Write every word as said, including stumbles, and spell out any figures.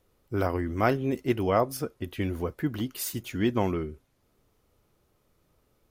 La rue Milne Edwards est une voie publique située dans le